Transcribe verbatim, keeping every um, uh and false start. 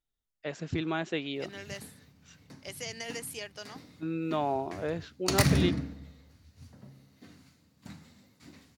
Ese filma de seguido. En el des... Ese en el desierto, ¿no? No, es una película...